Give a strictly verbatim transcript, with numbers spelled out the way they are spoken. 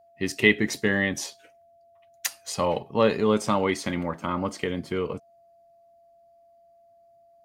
his Cape experience. So let, let's not waste any more time. Let's get into it. Let's